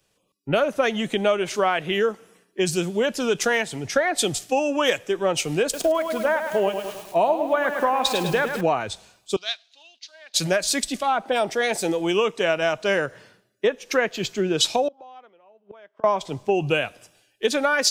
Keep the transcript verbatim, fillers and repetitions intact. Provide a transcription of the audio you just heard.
Another thing you can notice right here is the width of the transom. The transom's full width. It runs from this point to that point, all the way across and depth-wise. So that full transom, that sixty-five pound transom that we looked at out there, it stretches through this whole bottom and all the way across in full depth. It's a nice